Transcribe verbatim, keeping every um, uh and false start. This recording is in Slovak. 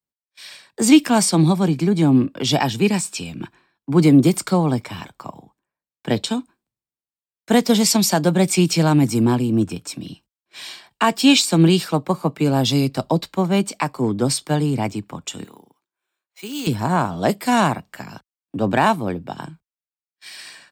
Zvykla som hovoriť ľuďom, že až vyrastiem, budem detskou lekárkou. Prečo? Pretože som sa dobre cítila medzi malými deťmi. A tiež som rýchlo pochopila, že je to odpoveď, akú dospelí radi počujú. Fíha, lekárka, dobrá voľba.